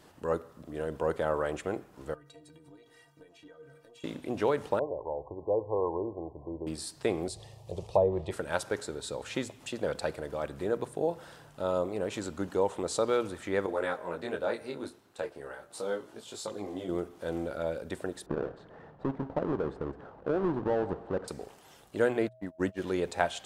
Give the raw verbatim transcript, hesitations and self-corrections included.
broke, you know, broke our arrangement very tentatively. And then she owed it. And she enjoyed playing that role because it gave her a reason to do these things and to play with different aspects of herself. She's, she's never taken a guy to dinner before. Um, you know, she's a good girl from the suburbs. If she ever went out on a dinner date, he was taking her out. So it's just something new and uh, a different experience. So you can play with those things. All these roles are flexible. You don't need to be rigidly attached